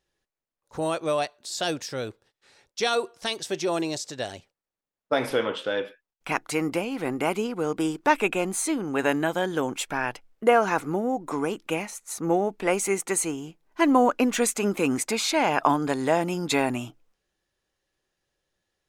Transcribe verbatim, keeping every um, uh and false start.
Quite right. So true. Joe, thanks for joining us today. Thanks very much, Dave. Captain Dave and Eddie will be back again soon with another Launchpad. They'll have more great guests, more places to see, and more interesting things to share on the learning journey.